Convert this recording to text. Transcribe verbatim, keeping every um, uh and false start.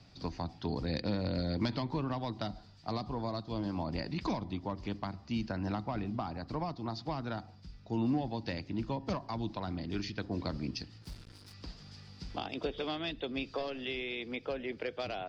questo fattore. Eh, metto ancora una volta alla prova la tua memoria. Ricordi qualche partita nella quale il Bari ha trovato una squadra con un nuovo tecnico, però ha avuto la meglio, è riuscita comunque a vincere? Ma in questo momento mi cogli, mi cogli impreparato.